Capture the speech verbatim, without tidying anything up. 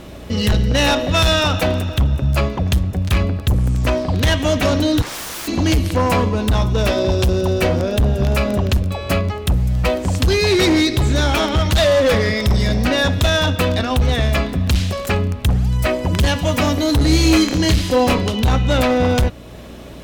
You never, never gonna leave me for another. Sweet darling, you never, and oh yeah, never gonna leave me for another.